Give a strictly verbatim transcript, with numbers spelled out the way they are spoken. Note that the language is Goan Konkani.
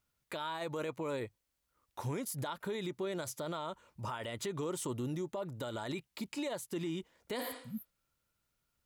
काय बरें पळय, खंयच दाखय लिपय नासतना भाड्याचें घर सोदून दिवपाक दलाली कितली आसतली तें